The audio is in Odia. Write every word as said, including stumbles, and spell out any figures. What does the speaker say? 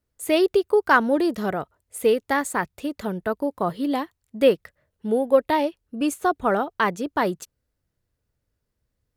ସେଇଟିକୁ କାମୁଡ଼ି ଧର, ସେ ତା ସାଥୀ ଥଣ୍ଟକୁ କହିଲା, ଦେଖ୍, ମୁଁ ଗୋଟାଏ ବିଷଫଳ ଆଜି ପାଇଛି ।